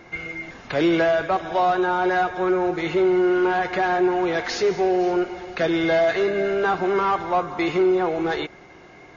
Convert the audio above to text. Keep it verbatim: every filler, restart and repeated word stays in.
كلا بل ران على قلوبهم ما كانوا يكسبون كلا إنهم عن ربهم يومئذ